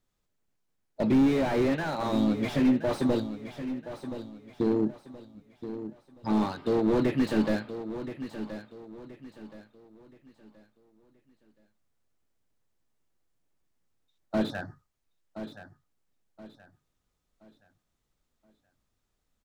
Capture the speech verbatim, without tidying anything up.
अभी ये आई है ना मिशन इम्पॉसिबल, मिशन इम्पॉसिबल तो तो हाँ तो वो देखने चलता है, तो वो देखने चलता है, तो वो देखने चलता है, तो वो देखने चलता है, तो वो देखने चलता है। अच्छा अच्छा अच्छा अच्छा अच्छा।